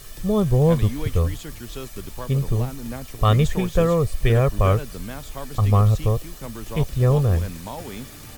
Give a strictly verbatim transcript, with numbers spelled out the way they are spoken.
মই বৰ দুঃখিত, কিন্তু পানী ফিল্টাৰৰ স্পেয়াৰ পাৰ্ট আমাৰ হাতত এতিয়াও নাই।